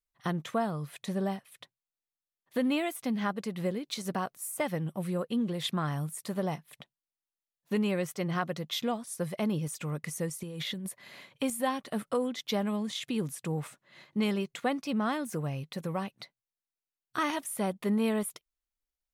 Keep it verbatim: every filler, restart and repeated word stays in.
and twelve to the left. The nearest inhabited village is about seven of your English miles to the left. The nearest inhabited Schloss of any historic associations is that of Old General Spielsdorf, nearly twenty miles away to the right. I have said the nearest